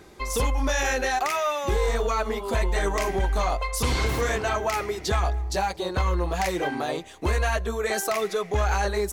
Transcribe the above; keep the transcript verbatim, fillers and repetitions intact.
Superman that, oh, yeah, why me crack that Robocop? Super friend, now why me jock? Jocking on them, hate them, man. When I do that, Soldier Boy, I let